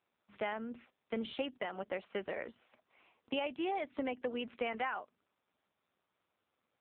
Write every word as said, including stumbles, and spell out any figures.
stems, then shape them with their scissors. The idea is to make the weed stand out.